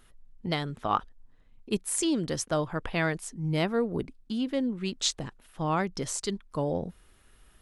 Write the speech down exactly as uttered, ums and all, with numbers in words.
Nan thought. It seemed as though her parents never would even reach that far distant goal.